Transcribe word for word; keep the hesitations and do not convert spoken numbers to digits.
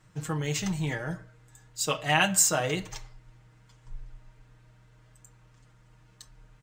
information here. So add site.